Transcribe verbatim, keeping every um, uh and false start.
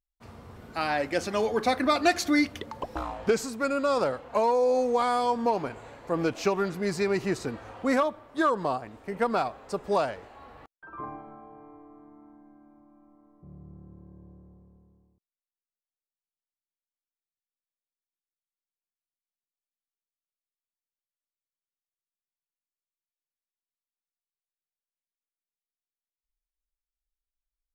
I guess I know what we're talking about next week. This has been another Oh Wow moment from the Children's Museum of Houston. We hope your mind can come out to play.